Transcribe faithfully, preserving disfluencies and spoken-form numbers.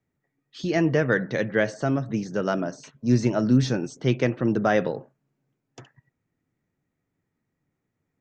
He endeavored to address some of these dilemmas using allusions taken from the Bible.